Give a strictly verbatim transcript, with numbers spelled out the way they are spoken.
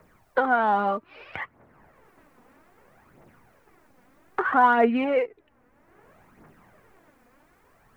हाँ। हाँ ये